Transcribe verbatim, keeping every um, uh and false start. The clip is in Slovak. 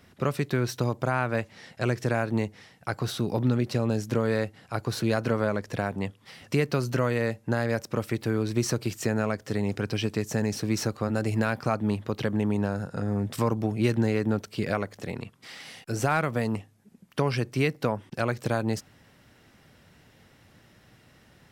Profitujú z toho práve elektrárne, ako sú obnoviteľné zdroje, ako sú jadrové elektrárne. Tieto zdroje najviac profitujú z vysokých cien elektriny, pretože tie ceny sú vysoko nad ich nákladmi potrebnými na e, tvorbu jednej jednotky elektriny. Zároveň to, že tieto elektrárne